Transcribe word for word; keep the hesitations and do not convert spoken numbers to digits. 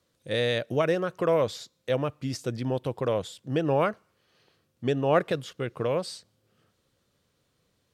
É, o Arena Cross é uma pista de motocross menor, menor que a do Supercross,